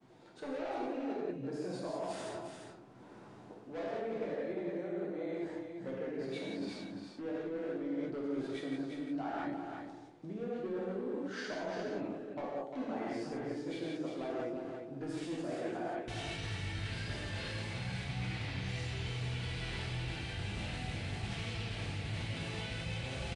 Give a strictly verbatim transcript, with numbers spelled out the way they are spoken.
So we are really in the business of what are we here? We are here to make better decisions. We are here to make those decisions in time. We are here to shorten or optimize the decision supply, decision cycle time.